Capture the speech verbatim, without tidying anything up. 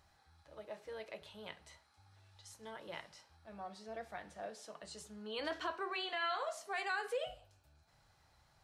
that like I feel like I can't. Just not yet. My mom's just at her friend's house, so it's just me and the pupperinos, right, Ozzy?